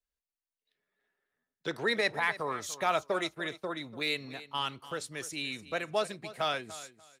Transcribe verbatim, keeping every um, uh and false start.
The Green Bay Packers got a thirty-three to thirty win on Christmas Eve, but it wasn't because